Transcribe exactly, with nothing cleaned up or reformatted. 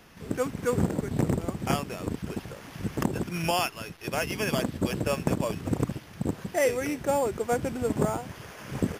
Don't, don't squish them though. I don't think I would squish them. It's mud, like, if I, even if I squish them, they'll probably like... Hey, where you going? Go back under the rock.